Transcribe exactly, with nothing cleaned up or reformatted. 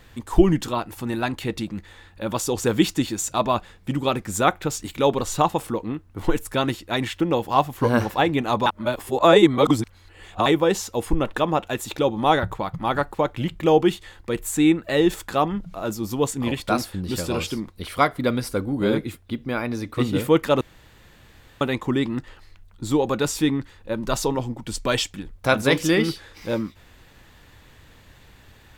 den Kohlenhydraten, von den langkettigen, äh, was auch sehr wichtig ist. Aber wie du gerade gesagt hast, ich glaube, dass Haferflocken, wir wollen jetzt gar nicht eine Stunde auf Haferflocken drauf eingehen, aber vor allem Eiweiß auf hundert Gramm hat, als ich glaube Magerquark. Magerquark liegt, glaube ich, bei zehn, elf Gramm, also sowas in die auch Richtung. Das finde ich müsste das stimmen. Ich frage wieder Mister Google, ich, gib mir eine Sekunde. Ich, ich wollte gerade mal deinen Kollegen, so, aber deswegen, ähm, das ist auch noch ein gutes Beispiel. Tatsächlich? Ähm,